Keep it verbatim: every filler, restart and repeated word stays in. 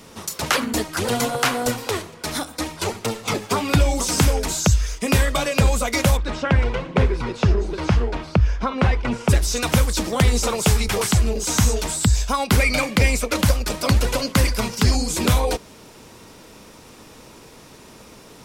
In the club. I'm loose, loose, and everybody knows I get off the train. Niggas get true, I'm like Inception. I play with your brains, so don't sleep or snooze, snooze. I don't play no games, so don't, don't, don't, don't get it confused, no.